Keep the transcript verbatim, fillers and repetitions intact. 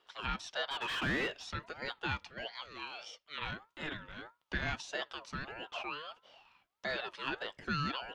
to have steady shade, something like that to really use, you know, I don't know, perhaps seconds on each wave. But if you have a creator